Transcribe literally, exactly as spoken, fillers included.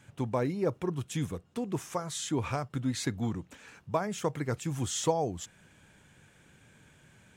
Bahia Produtiva, tudo fácil, rápido e seguro. Baixe o aplicativo Sol.